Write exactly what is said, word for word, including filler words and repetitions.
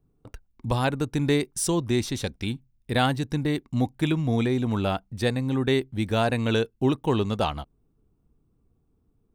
ഭാരതത്തിന്റെ സോദ്ദേശ്യശക്തി രാജ്യത്തിന്റെ മുക്കിലും മൂലയിലുമുള്ള ജനങ്ങളുടെ വികാരങ്ങള് ഉൾക്കൊള്ളുന്നതാണ്.